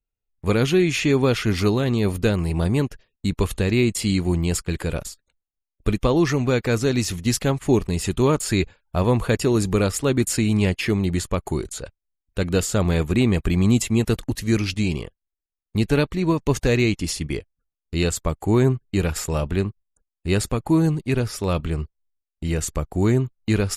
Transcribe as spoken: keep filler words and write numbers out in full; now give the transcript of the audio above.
выражающее ваше желание в данный момент и повторяете его несколько раз. Предположим, вы оказались в дискомфортной ситуации, а вам хотелось бы расслабиться и ни о чем не беспокоиться. Тогда самое время применить метод утверждения. Неторопливо повторяйте себе: «Я спокоен и расслаблен», «Я спокоен и расслаблен», «Я спокоен и расслаблен».